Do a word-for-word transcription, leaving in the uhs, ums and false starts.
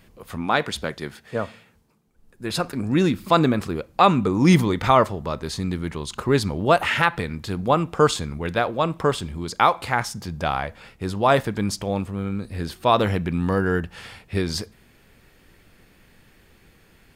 from my perspective, yeah. there's something really fundamentally, unbelievably powerful about this individual's charisma. What happened to one person where that one person who was outcasted to die, his wife had been stolen from him, his father had been murdered, his